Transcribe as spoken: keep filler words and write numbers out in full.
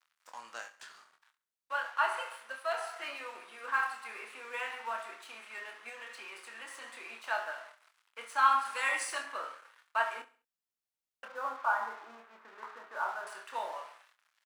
on that? Well, I think the first thing you, you have to do if you really want to achieve unity is to listen to each other. It sounds very simple, but in, you don't find it easy to listen to others at all.